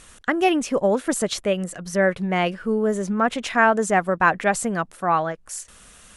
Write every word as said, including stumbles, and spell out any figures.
"I'm getting too old for such things," observed Meg, who was as much a child as ever about dressing up frolics.